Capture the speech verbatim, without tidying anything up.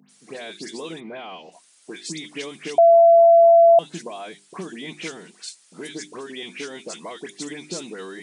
Gas is loading now. Receive Jones Show sponsored by Purdy Insurance. Visit Purdy Insurance on Market Street in Sunbury.